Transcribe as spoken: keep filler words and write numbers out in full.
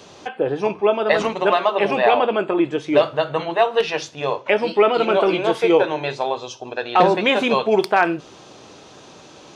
És un problema de, és un problema de, de, és un problema de mentalització. De, de, de model de gestió. És un problema I, de mentalització. I no, i no afecta només a les escombraries. El més important